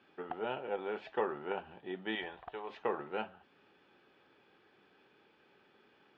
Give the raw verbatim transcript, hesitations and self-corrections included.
Eller skolve. I begynte å skolve.